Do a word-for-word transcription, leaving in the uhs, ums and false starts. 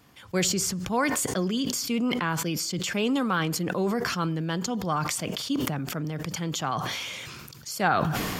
where she supports elite student athletes to train their minds and overcome the mental blocks that keep them from their potential. So,